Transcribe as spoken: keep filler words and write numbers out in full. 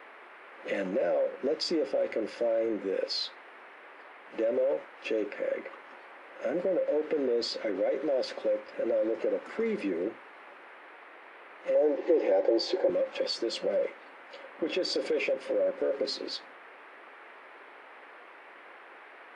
And now, let's see if I can find this. Demo JPEG. I'm going to open this, I right mouse click, and I look at a preview, and it happens to come up just this way, which is sufficient for our purposes.